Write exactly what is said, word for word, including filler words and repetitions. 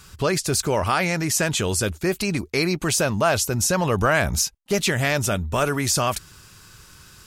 Place to score high-end essentials at fifty to eighty percent less than similar brands. Get your hands on buttery soft